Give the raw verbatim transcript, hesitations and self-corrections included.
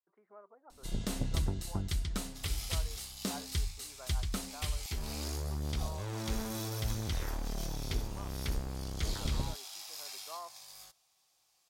teach him how to play golf. So he started, got into this, he was like, I can dollars. He started teaching her the golf.